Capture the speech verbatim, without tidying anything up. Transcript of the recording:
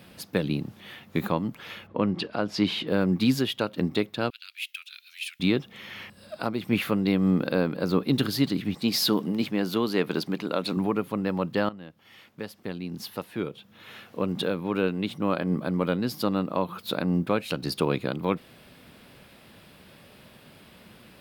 Berlin gekommen. Und als ich ähm, diese Stadt entdeckt habe, da habe ich dort hab ich studiert, habe ich mich von dem, äh, also interessierte ich mich nicht so, nicht mehr so sehr für das Mittelalter und wurde von der Moderne Westberlins verführt und äh, wurde nicht nur ein, ein Modernist, sondern auch zu einem Deutschlandhistoriker und wollte